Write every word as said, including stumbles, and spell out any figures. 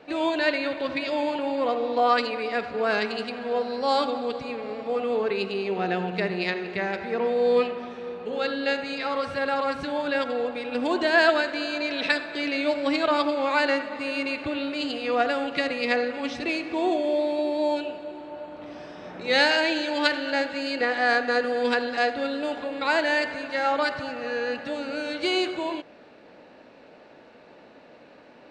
ليطفئوا نور الله بأفواههم والله متم نوره ولو كره الكافرون هو الذي أرسل رسوله بالهدى ودين الحق ليظهره على الدين كله ولو كره المشركون يا أيها الذين آمنوا هل أدلكم على تجارة تنجيكم